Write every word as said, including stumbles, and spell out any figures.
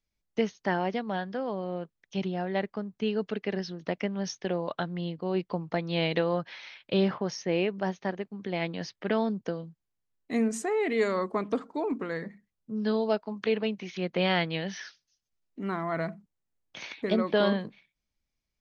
Te estaba llamando o quería hablar contigo porque resulta que nuestro amigo y compañero eh, José va a estar de cumpleaños pronto. ¿En serio? ¿Cuántos cumple? No va a cumplir veintisiete años. No, ahora, qué loco. Entonces,